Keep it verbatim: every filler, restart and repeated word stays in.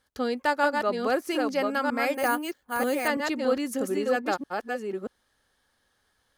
थंय ताका गब्बर सिंग जेन्ना मेळटा थंय तांची बरी झगडी जाता.